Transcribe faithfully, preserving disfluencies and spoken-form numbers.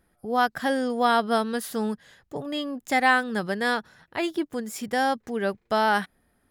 ꯋꯥꯈꯜ ꯋꯥꯕ ꯑꯃꯁꯨꯡ ꯄꯨꯛꯅꯤꯡ ꯆꯔꯥꯡꯅꯕꯅ ꯑꯩꯒꯤ ꯄꯨꯟꯁꯤꯗ ꯄꯨꯔꯛꯄ